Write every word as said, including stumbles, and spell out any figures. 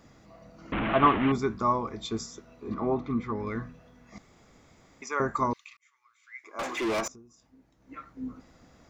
I don't use it though, it's just an old controller. These are called Controller Freak F T S's.